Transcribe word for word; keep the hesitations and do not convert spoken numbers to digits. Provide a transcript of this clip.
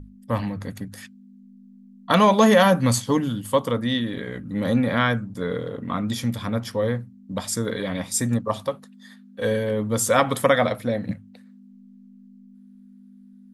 فاهمك اكيد. انا والله قاعد مسحول الفتره دي، بما اني قاعد آه، ما عنديش امتحانات شويه، بحسد يعني احسدني براحتك. آه، بس قاعد بتفرج على افلام يعني.